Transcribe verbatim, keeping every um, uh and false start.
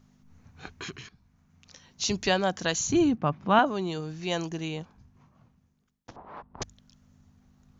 Чемпионат России по плаванию в Венгрии.